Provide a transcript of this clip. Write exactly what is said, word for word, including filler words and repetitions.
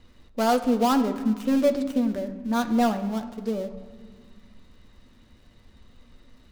Well, he wandered from chamber to chamber, not knowing what to do.